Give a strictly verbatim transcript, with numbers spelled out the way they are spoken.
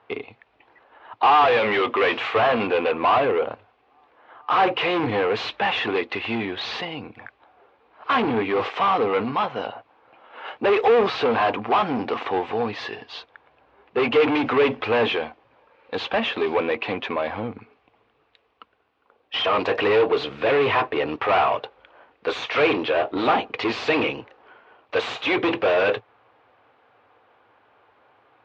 I am your great friend and admirer. I came here especially to hear you sing. I knew your father and mother. They also had wonderful voices. They gave me great pleasure, especially when they came to my home. Chanticleer was very happy and proud. The stranger liked his singing. The stupid bird